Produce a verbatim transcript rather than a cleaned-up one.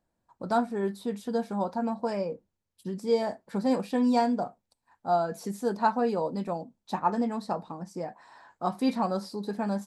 我当时去吃的时候，他们会直接首先有生腌的，呃，其次它会有那种炸的那种小螃蟹，呃，非常的酥脆，非常的